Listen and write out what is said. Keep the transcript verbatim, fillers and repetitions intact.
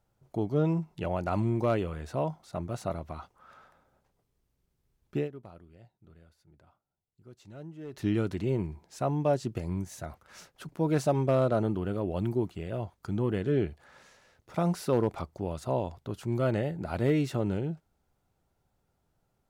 곡은 영화 남과 여에서 삼바 사라바, 피에르 바루의 노래였습니다. 이거 지난주에 들려드린 삼바지 뱅상, 축복의 삼바라는 노래가 원곡이에요. 그 노래를 프랑스어로 바꾸어서 또 중간에 나레이션을